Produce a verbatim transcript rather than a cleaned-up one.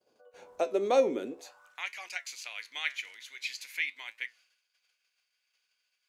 At the moment, I can't exercise my choice, which is to feed my pig.